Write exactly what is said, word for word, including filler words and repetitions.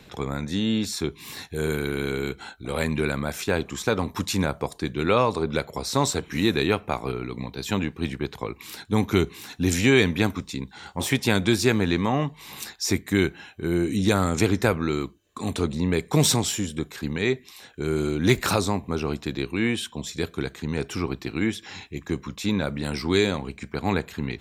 quatre-vingt-dix, euh, le règne de la mafia et tout cela. Donc Poutine a apporté de l'ordre et de la croissance, appuyée d'ailleurs par euh, l'augmentation du prix du pétrole. Donc euh, les vieux aiment bien Poutine. Ensuite, il y a un deuxième élément, c'est que euh, il y a un véritable entre guillemets, consensus de Crimée. Euh, l'écrasante majorité des Russes considère que la Crimée a toujours été russe et que Poutine a bien joué en récupérant la Crimée.